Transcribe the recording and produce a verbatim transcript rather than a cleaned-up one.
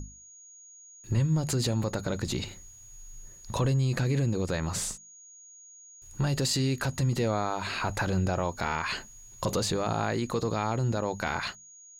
年末ジャンボ宝くじ、これに限るんでございます。毎年買ってみては当たるんだろうか、今年はいいことがあるんだろうか、